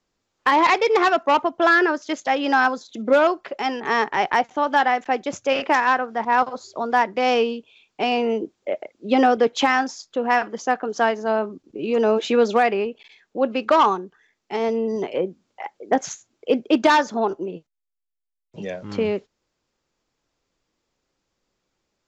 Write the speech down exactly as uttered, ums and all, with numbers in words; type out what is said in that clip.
I, I didn't have a proper plan. I was just, uh, you know, I was broke, and uh, I, I thought that if I just take her out of the house on that day, and, uh, you know, the chance to have the circumciser, you know, she was ready, would be gone. And it, that's, it, it does haunt me. Yeah. To,